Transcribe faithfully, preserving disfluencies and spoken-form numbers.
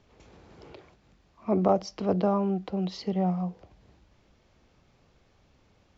аббатство даунтон сериал